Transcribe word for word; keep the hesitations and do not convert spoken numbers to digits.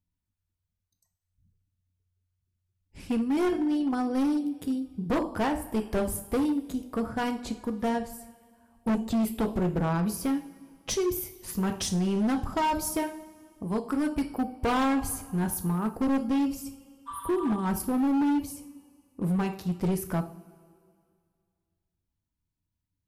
Химерний, маленький, бокастий, товстенький коханчик удався, у тісто прибрався, чимсь смачним напхався, в окропі купався, на смак уродився, ку маслом умився, в макі тріскав